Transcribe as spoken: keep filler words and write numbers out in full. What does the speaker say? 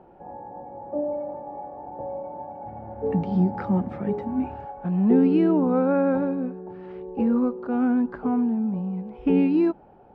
And you can't frighten me. I knew you were, you were gonna come to me, and here you